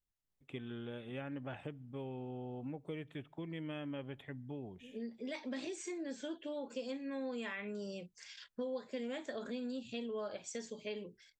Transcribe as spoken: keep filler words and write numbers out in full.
ال- يعني بحبه. ممكن انت تكوني ما ما بتحبوش. لا، بحس ان صوته كأنه يعني، هو كلمات اغانيه حلوة، احساسه حلو،